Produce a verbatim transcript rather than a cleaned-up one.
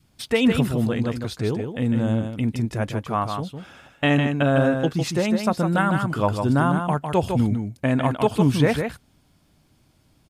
steen, steen gevonden in dat kasteel, kasteel in, uh, in Tintagel Castle. En, en uh, op die steen staat een naam gekrast, de naam Artochnu. En Artochnu zegt...